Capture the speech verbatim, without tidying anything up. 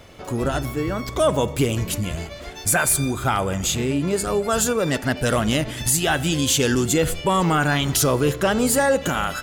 Akurat wyjątkowo pięknie. Zasłuchałem się i nie zauważyłem, jak na peronie zjawili się ludzie w pomarańczowych kamizelkach.